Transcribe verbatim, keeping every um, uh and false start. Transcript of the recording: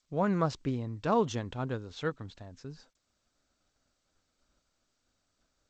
One must be indulgent under the circumstances.